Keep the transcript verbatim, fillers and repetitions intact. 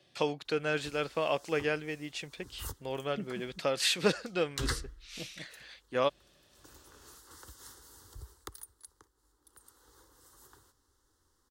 tavuk dönerciler falan akla gelmediği için pek normal böyle bir tartışma dönmesi. Ya